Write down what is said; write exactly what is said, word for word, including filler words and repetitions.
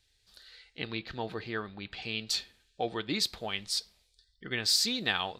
and we come over here and we paint over these points, you're going to see now